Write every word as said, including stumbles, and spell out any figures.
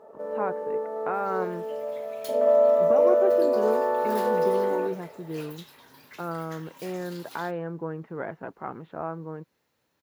toxic. Um, but we're pushing through and we're doing what we have to do. Um, and I am going to rest. I promise y'all I'm going